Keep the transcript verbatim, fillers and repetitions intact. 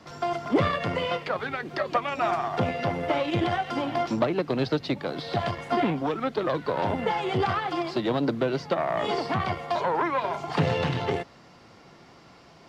¡Cadena catalana! Baila con estas chicas. Vuélvete loco. Se llaman The Better Stars. ¡Arriba!